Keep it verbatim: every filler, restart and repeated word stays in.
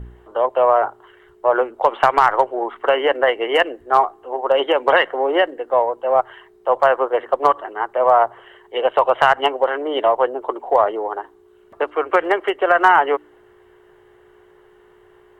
ดอกแต่ว่าพอความสามารถของผู้ผู้ใดเรียนได้ก็เรียนเนาะผู้ใดเรียนบ่ได้ก็บ่เรียนแต่ก็แต่ว่าต่อไปเพิ่นก็สิกำหนดอ่ะนะแต่ว่าเอกสารศาสตร์ยังก็บ่ทันมีเนาะเพิ่นยังค้นคว้าอยู่นะแต่เพิ่นเพิ่นยังพิจารณาอยู่